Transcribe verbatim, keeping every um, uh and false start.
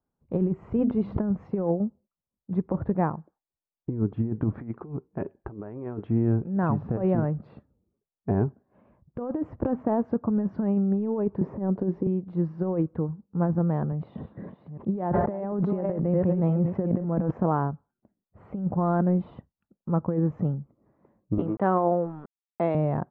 Ele se distanciou de Portugal. E o dia do fico é, também é o dia... Não, de foi antes. É? Todo esse processo começou em mil oitocentos e dezoito, mais ou menos. E até o dia da independência demorou, sei lá, cinco anos, uma coisa assim. Uhum. Então, é,